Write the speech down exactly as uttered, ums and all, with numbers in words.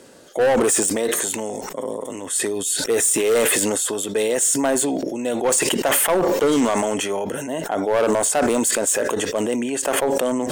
cobra esses médicos no, nos seus P S Fs, nos seus U B S, mas o, o negócio é que está faltando a mão de obra, né? Agora nós sabemos que nessa época de pandemia está faltando